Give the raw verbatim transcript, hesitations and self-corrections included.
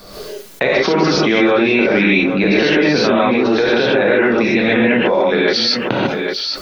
Experts generally agree. Yesterday's tsunami was just a herald of the imminent apocalypse.